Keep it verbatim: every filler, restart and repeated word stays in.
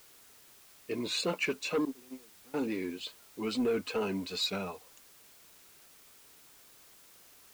In such a tumbling of values, there was no time to sell.